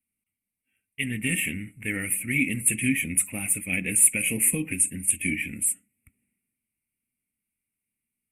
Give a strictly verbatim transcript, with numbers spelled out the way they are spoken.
In addition, there are three institutions classified as special focus institutions.